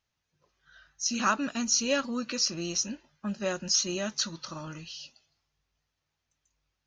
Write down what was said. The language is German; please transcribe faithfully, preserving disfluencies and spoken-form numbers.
Sie haben ein sehr ruhiges Wesen und werden sehr zutraulich.